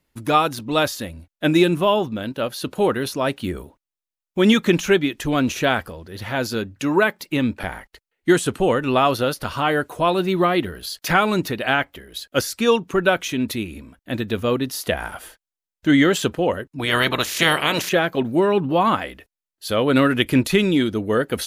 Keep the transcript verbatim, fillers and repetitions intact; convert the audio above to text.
God's blessing and the involvement of supporters like you. When you contribute to Unshackled, it has a direct impact. Your support allows us to hire quality writers, talented actors, a skilled production team, and a devoted staff. Through your support, we are able to share Unshackled worldwide. So, in order to continue the work of